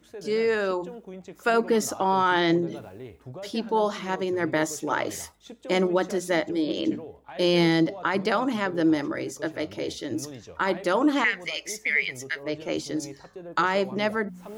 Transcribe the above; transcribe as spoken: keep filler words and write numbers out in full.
do focus on people having their best life. And what does that mean? And I don't have the memories of vacations. I don't have the experience of vacations. I've never